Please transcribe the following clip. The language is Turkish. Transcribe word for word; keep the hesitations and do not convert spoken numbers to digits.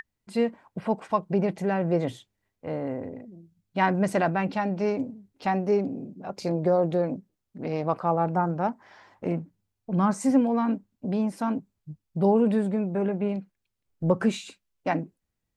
ufak ufak belirtiler verir. Ee, yani mesela ben kendi kendi atıyorum gördüğüm e, vakalardan da e, narsizm olan bir insan doğru düzgün böyle bir bakış, yani